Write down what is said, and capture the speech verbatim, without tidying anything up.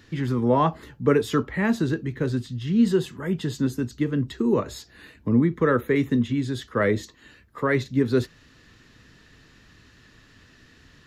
teachers of the law, but it surpasses it because it's Jesus' righteousness that's given to us. When we put our faith in Jesus Christ, Christ gives us